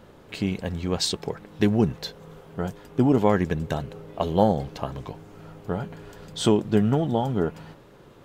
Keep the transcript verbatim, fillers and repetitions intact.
key and U S support. They wouldn't, right? They would have already been done a long time ago, right? So they're no longer